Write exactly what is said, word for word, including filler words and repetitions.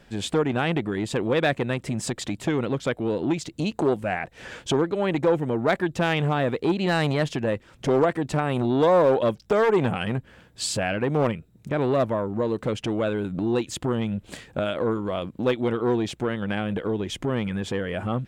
It's thirty-nine degrees, set way back in nineteen sixty-two, and it looks like we'll at least equal that. So we're going to go from a record-tying high of eighty-nine yesterday to a record-tying low of thirty-nine Saturday morning. Gotta love our roller coaster weather, late spring, uh, or uh, late winter, early spring, or now into early spring in this area, huh?